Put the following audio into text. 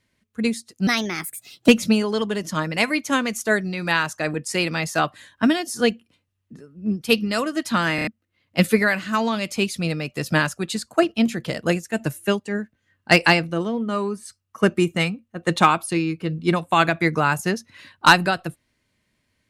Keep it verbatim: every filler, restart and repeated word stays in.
produced nine masks. It takes me a little bit of time. And every time I'd start a new mask, I would say to myself, I'm going to like take note of the time and figure out how long it takes me to make this mask, which is quite intricate. Like it's got the filter. I, I have the little nose clippy thing at the top so you can, you don't fog up your glasses. I've got the